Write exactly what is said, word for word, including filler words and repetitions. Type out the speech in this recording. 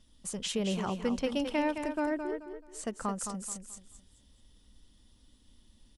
"Hasn't she any help in taking care of the garden?" said Constance.